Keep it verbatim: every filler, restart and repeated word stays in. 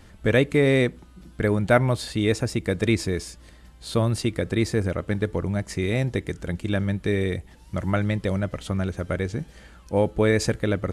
Pero hay que preguntarnos si esas cicatrices son cicatrices de repente por un accidente que tranquilamente, normalmente a una persona les aparece, o puede ser que la persona